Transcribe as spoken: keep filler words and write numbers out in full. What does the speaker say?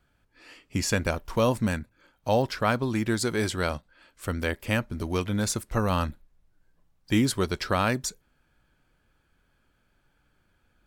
He sent out twelve men, all tribal leaders of Israel, from their camp in the wilderness of Paran. These were the tribes